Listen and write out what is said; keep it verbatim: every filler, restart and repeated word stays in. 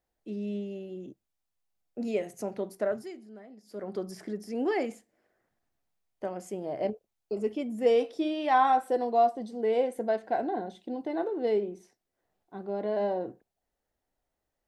E, e eles são todos traduzidos, né? Eles foram todos escritos em inglês. Então, assim, é, é coisa que dizer que, ah, você não gosta de ler, você vai ficar. Não, acho que não tem nada a ver isso. Agora,